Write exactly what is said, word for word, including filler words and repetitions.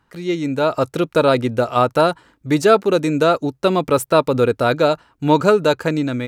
ಕ್ರಿಯೆಯಿಂದ ಅತೃಪ್ತರಾಗಿದ್ದ ಆತ ಬಿಜಾಪುರದಿಂದ ಉತ್ತಮ ಪ್ರಸ್ತಾಪ ದೊರೆತಾಗ ಮೊಘಲ್ ದಖ್ಖನ್ನಿನ ಮೇಲೆ